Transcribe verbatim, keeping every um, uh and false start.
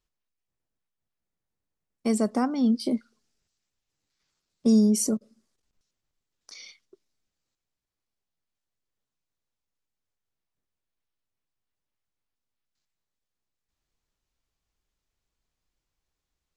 Exatamente. Isso.